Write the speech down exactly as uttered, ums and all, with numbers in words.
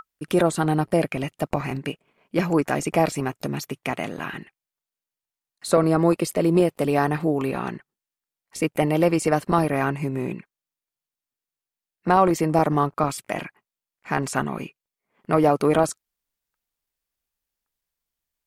kirosanana perkelettä pahempi ja huitaisi kärsimättömästi kädellään. Sonja muikisteli mietteliäänä huuliaan. Sitten ne levisivät maireaan hymyyn. Mä olisin varmaan Kasper, hän sanoi. Nojautui ras...